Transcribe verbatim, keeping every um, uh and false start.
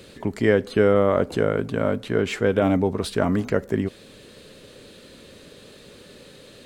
kluky, ať, ať, ať, ať Švéda nebo prostě Amíka, který